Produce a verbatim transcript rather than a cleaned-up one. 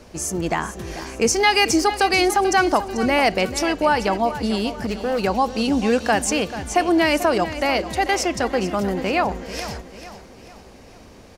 있습니다. 신약의 지속적인 성장 덕분에 매출과 영업이익 그리고 영업이익률까지 세 분야에서 역대 최대 실적을 이뤘는데요.